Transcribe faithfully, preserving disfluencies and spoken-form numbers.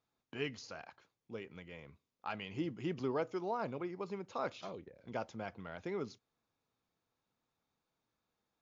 big sack late in the game. I mean, he he blew right through the line. Nobody, he wasn't even touched. Oh, yeah. And got to McNamara. I think it was